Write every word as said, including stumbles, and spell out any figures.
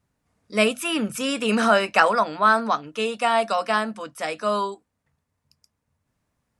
你知唔知點去九龍灣宏基街嗰間缽仔糕